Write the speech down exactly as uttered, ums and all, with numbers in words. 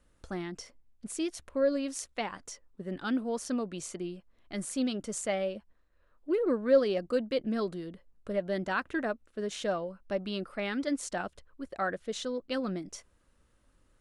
plant, and see its poor leaves fat with an unwholesome obesity, and seeming to say, "We were really a good bit mildewed, but have been doctored up for the show by being crammed and stuffed with artificial aliment."